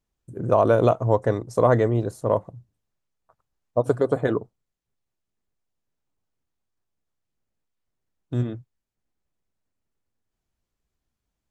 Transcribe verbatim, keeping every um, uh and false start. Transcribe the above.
زعلان؟ لا هو كان صراحة جميل الصراحة. هو فكرته حلوة. امم.